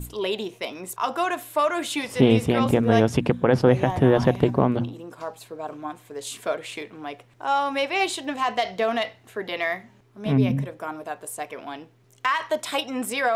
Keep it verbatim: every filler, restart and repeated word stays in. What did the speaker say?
lady things. I'll go to photo shoots and these girls will be like, sí, sí, entiendo yo. Así que por eso dejaste de hacer taekwondo. Eating carbs for about a month for this photo shoot. I'm like, oh, maybe I shouldn't have had that donut for dinner. Or maybe mm-hmm. I could have gone without the second one. At the Titan Zero,